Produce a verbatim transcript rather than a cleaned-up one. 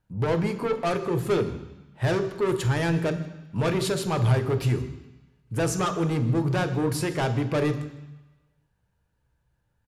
बबीको अर्को फिल्म हेल्पको छायाङ्कन मरिससमा भएको थियो, जसमा उनी मुग्धा गोडसेका विपरीत